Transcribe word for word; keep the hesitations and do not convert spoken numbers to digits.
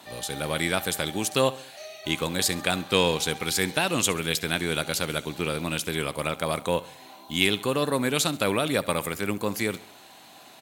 En la variedad está el gusto y con ese encanto se presentaron sobre el escenario de la Casa de la Cultura del Monasterio la Coral Cabarco y el Coro Romero Santa Eulalia para ofrecer un concierto